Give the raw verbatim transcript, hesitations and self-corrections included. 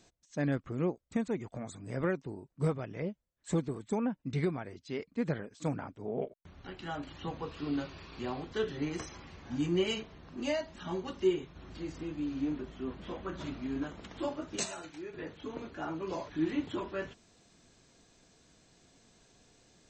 Sana Puru, Tenso Yukons, never do, Gobale, so do Zona, Digamaraje, Titter Sonado. I can't so fortuna, Yauta race, Yine, yet Tangote, G C B, Yumbu, Sopa Jibuna, Sopa Tia, Yube, Soma Candolo, Puri Sopa.